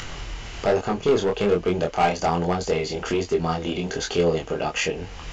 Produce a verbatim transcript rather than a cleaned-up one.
But the company is working to bring the price down once there is increased demand leading to scale in production.